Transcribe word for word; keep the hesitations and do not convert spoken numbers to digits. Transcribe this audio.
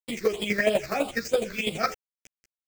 होती है, हर किस्म की हर